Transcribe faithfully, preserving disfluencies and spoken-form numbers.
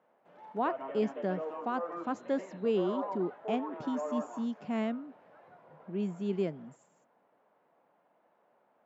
what is the fa- fastest way to N P C C Camp Resilience?